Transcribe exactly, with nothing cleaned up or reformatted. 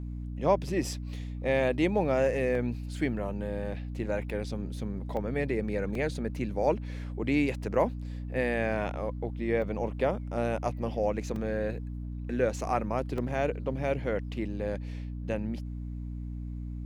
Ja, precis. Eh, det är många eh, swimrun-tillverkare som, som kommer med det mer och mer som ett tillval. Och det är jättebra. Eh, och det är även Orca. Eh, att man har liksom eh, lösa armar. De här, de här hör till eh, den mitt